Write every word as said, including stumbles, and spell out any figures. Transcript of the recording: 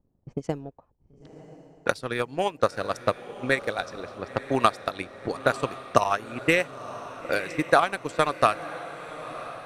niin sen mukaan. Tässä oli jo monta sellaista, meikäläiselle sellaista punaista lippua. Tässä oli taide. Sitten aina kun sanotaan